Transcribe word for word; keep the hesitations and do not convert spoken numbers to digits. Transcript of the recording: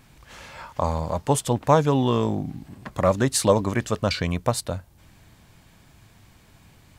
А апостол Павел, правда, эти слова говорит в отношении поста.